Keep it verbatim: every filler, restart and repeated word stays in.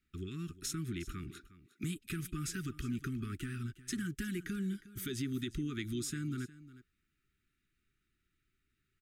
avoir sans vous les prendre. Mais quand vous pensez à votre premier compte bancaire, tu sais, dans le temps à l'école, là, vous faisiez vos dépôts avec vos scènes dans la...